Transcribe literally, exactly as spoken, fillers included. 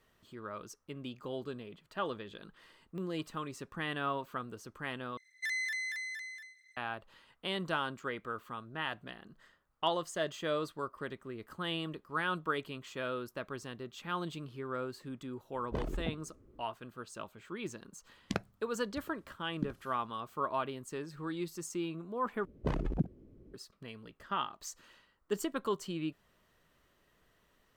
heroes in the golden age of television, namely Tony Soprano from The Sopranos and Don Draper from Mad Men. All of said shows were critically acclaimed, groundbreaking shows that presented challenging heroes who do horrible things, often for selfish reasons. It was a different kind of drama for audiences who were used to seeing more heroes, namely cops. The typical T V